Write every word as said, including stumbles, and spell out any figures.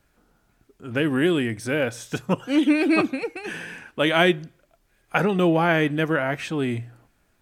they really exist. Like I, I don't know why I never actually